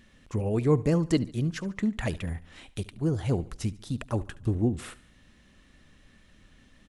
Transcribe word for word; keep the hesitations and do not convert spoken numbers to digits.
Draw your belt an inch or two tighter. It will help to keep out the wolf.